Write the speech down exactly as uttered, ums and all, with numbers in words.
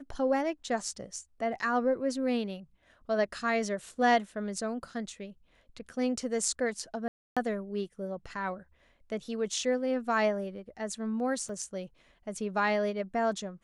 the poetic justice that Albert was reigning, while the Kaiser fled from his own country to cling to the skirts of another weak little power that he would surely have violated as remorselessly as he violated Belgium